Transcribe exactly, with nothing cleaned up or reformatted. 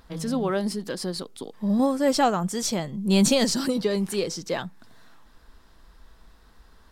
欸、这是我认识的射手座。哦，所以校长之前年轻的时候，你觉得你自己也是这样？